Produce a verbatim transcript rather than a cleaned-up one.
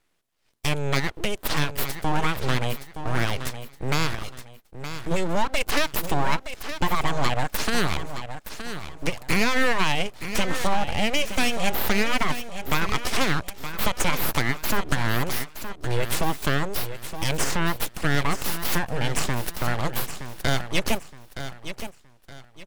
and not be taxed for that money right now. We will be taxed for it, but at a later time. The I R A can hold anything inside of that account, such as stocks or bonds, mutual funds, insurance products, certain insurance products. Uh, you can, uh, you can, uh, you